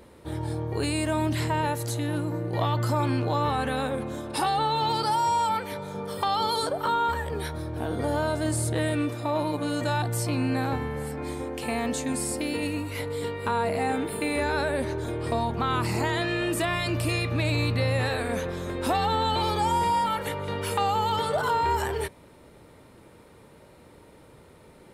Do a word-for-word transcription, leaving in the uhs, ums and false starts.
We don't have to walk on water. Hold on, hold on. Our love is simple, but that's enough. Can't you see I am here? Hold my hands and keep me dear. Hold on, hold on.